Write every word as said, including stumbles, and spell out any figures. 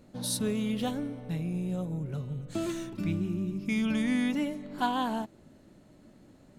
虽然没有浓碧绿的海。